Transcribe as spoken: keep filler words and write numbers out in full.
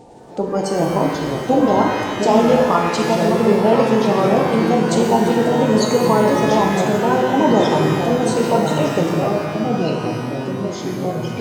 ತುಂಬ ತುಂಬ চাইলে যেটা মোবাইলে খেলতে পারো, ইনফ্যাক্ট যে পাবজিটা তুমি ইনস্টল করাতে সেটা ইনস্টল করার কোনো দরকার নেই, তোমরা সেই পাবজিটাই খেলতে পারো, কোনো দরকার নেই তোমরা সেই পাবজি